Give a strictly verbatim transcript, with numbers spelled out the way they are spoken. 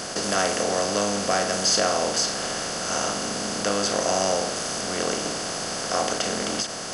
at night or alone by themselves. Um, those are all really opportunities.